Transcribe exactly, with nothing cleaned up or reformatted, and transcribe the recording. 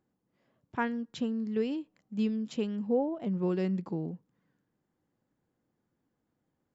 Pan Cheng Lui Lim Cheng Hoe and Roland Goh